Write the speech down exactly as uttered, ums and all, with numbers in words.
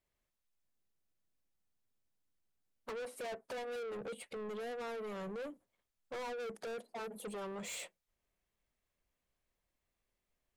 Ama fiyatta eminim üç bin liraya var yani. Ama evet dört saat sürüyormuş.